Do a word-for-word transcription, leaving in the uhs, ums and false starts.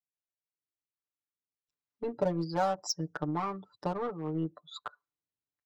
Импровизация команд. Второй выпуск.